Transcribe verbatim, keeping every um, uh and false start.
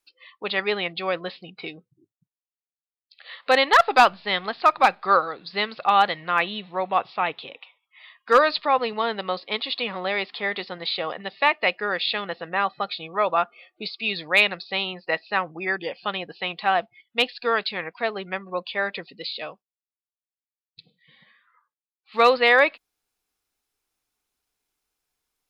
which I really enjoy listening to. But enough about Zim. Let's talk about Gur, Zim's odd and naive robot sidekick. Gur is probably one of the most interesting and hilarious characters on the show, and the fact that Gur is shown as a malfunctioning robot who spews random sayings that sound weird yet funny at the same time makes Gur into an incredibly memorable character for this show. Rose Eric